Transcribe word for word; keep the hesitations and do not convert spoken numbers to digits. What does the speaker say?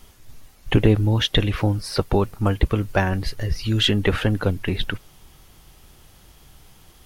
Today most telephones support multiple bands as used in different countries too.